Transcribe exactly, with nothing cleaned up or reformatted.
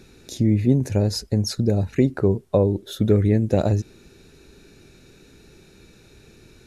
kiuj vintras en suda Afriko aŭ sudorienta Azio.